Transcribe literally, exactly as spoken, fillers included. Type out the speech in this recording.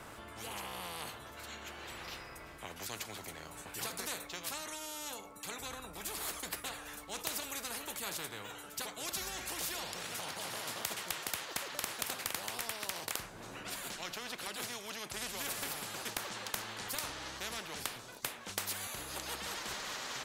아, 무선 청소기네요. 자, 근데 제가... 바로 결과로는 무조건 어떤 선물이든 행복해 하셔야 돼요. 자, 오징어 굿이요. 아, 저희 집 가족이 오징어 되게 좋아해요. 자, 대만족.